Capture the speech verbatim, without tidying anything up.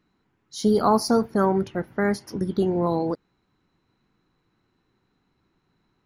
She also filmed her first leading role.